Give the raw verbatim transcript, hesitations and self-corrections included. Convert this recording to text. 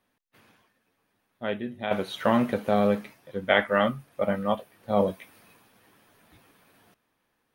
I did have a strong Catholic background, but I'm not a Catholic.